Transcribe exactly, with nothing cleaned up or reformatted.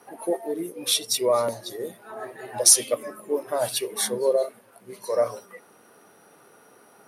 kuko uri mushiki wanjye, ndaseka kuko ntacyo ushobora kubikoraho